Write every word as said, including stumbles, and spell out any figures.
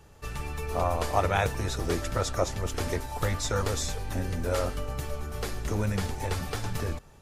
uh, automatically so the express customers could get great service and uh, go in and, and